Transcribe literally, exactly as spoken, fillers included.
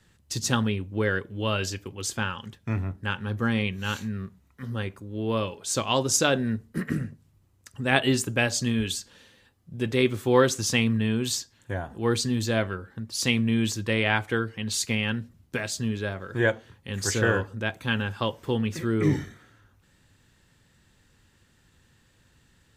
to tell me where it was if it was found. Mm-hmm. Not in my brain, not in... I'm like, whoa. So all of a sudden, that is the best news. The day before is the same news. Yeah. Worst news ever. And the same news the day after in a scan. Best news ever. Yep. And so sure. that kind of helped pull me through.